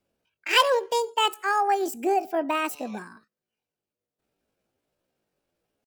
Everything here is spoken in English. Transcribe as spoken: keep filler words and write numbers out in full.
I don't think that's always good for basketball.